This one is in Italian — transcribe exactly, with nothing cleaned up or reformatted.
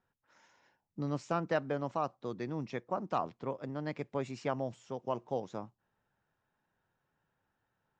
Nonostante abbiano fatto denunce e quant'altro, e non è che poi si sia mosso qualcosa.